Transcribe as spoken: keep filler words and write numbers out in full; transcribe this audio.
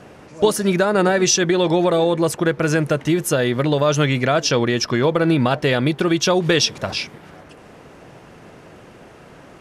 Posljednjih dana najviše je bilo govora o odlasku reprezentativca i vrlo važnog igrača u riječkoj obrani Mateja Mitrovića u Bešiktaš.